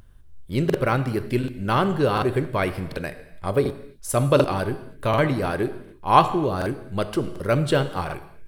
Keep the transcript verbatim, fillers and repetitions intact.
இந்த பிராந்தியத்தில் நான்கு ஆறுகள் பாய்கின்றன, அவை சம்பல் ஆறு, காளி ஆறு, ஆஹு ஆறு மற்றும் ரம்ஜான் ஆறு.